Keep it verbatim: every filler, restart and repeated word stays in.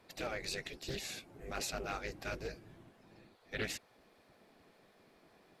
directeur exécutif Massanari Tade et le